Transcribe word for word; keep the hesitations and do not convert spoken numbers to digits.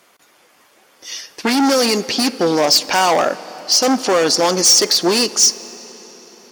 Three million people lost power, some for as long as six weeks.